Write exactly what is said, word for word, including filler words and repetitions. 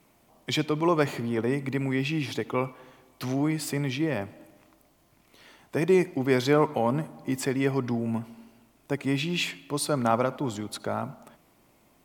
že to bylo ve chvíli, kdy mu Ježíš řekl, tvůj syn žije. Tehdy uvěřil on i celý jeho dům. Tak Ježíš po svém návratu z Judska